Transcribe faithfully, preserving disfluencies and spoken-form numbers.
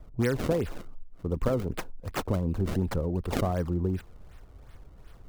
"We are safe, for the present," exclaimed Jacinto with a sigh of relief.